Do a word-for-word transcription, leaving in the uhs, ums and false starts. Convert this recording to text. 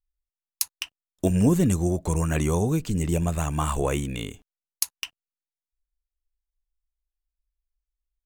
Umuthi ni gugukorwo na riogo gukinyiria mathaa ma hwaini.